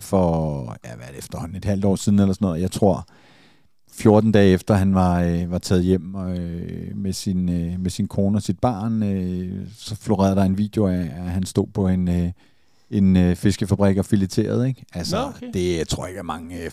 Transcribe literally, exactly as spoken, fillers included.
for, ja, hvad er det efterhånden, et halvt år siden eller sådan noget. Jeg tror, fjorten dage efter han var, øh, var taget hjem øh, med, sin, øh, med sin kone og sit barn, øh, så florerede der en video af, at han stod på en, øh, en øh, fiskefabrik og fileterede, ikke? Altså, no, okay. Det jeg tror jeg ikke, at mange øh,